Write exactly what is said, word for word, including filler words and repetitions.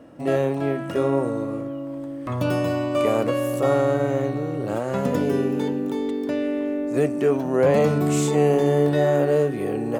down your door. Gotta find a light, the direction out of your night.